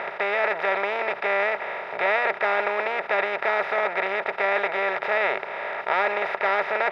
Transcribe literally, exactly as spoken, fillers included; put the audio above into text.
hectare जमीन के गैर कानूनी तरीका सँ गृहीत कयल गेल छै आ निष्कासनक